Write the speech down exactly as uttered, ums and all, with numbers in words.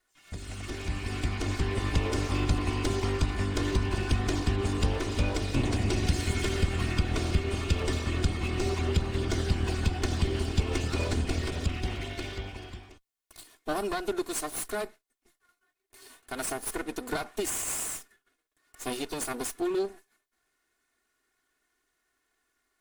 Mohon bantu dukung subscribe, karena subscribe itu gratis. Saya hitung sampai sepuluh.